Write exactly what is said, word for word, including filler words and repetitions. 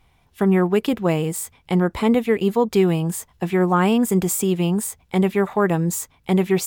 from your wicked ways, and repent of your evil doings, of your lyings and deceivings, and of your whoredoms, and of your